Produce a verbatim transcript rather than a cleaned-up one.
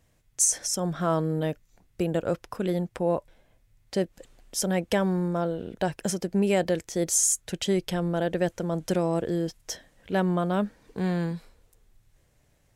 som han binder upp Colleen på. Typ sån här gammal, alltså typ medeltids tortyrkammare, du vet, där man drar ut lämmarna. Mm.